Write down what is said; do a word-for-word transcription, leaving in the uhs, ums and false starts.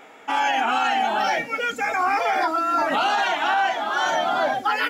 हाय हाय हाय police हाय हाय हाय हाय